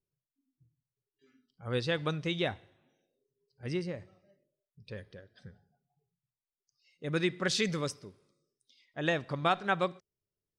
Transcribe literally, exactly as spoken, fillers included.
હવે શેક બંધ થઈ ગયા? હજી છે? ઠેક ઠેક. એ બધી પ્રસિદ્ધ વસ્તુ. એટલે ખંભાતના ભક્ત